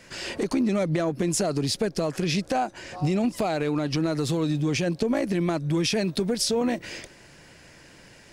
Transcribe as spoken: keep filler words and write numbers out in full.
E quindi noi abbiamo pensato, rispetto ad altre città, di non fare una giornata solo di duecento metri, ma duecento persone.